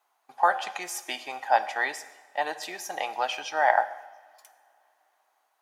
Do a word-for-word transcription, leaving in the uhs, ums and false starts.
in Portuguese-speaking countries, and its use in English is rare.